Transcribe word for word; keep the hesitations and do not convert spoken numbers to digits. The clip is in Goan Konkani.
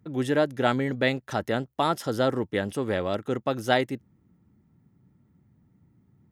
गुजरात ग्रामीण बँक खात्यांत पांच हजार रुपयांचो वेव्हार करपाक जाय तितलो